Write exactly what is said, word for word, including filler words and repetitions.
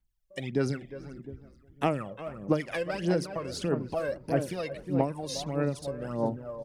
and he doesn't. He doesn't, he doesn't I don't know. Like, I imagine that's part of the story, but I feel like Marvel's smart enough to know